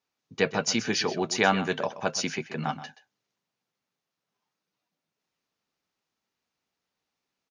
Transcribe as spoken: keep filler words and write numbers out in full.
Der Pazifische Ozean wird auch Pazifik genannt.